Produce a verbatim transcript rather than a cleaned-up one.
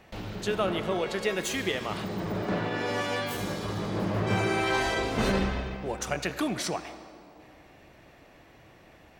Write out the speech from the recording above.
知道你和我之间的区别吗？我穿这更帅。